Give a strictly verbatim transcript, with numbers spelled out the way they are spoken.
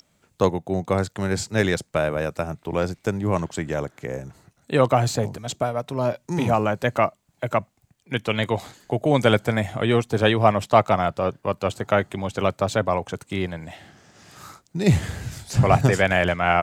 toukokuun kahdeskymmenesneljäs päivä ja tähän tulee sitten juhannuksen jälkeen. Joo, kahdeskymmenesseitsemäs päivä tulee pihalle, että eka, eka nyt on niinku, kun kuuntelette, niin on justi se juhannus takana ja toivottavasti kaikki muisti laittaa sebalukset kiinni, niin niin. Kun lähtii veneilemään